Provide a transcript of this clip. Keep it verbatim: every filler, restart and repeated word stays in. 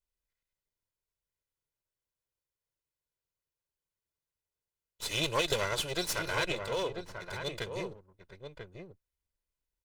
Sí, ¿no? Y le van a subir el salario y todo, lo que tengo entendido, lo que tengo entendido.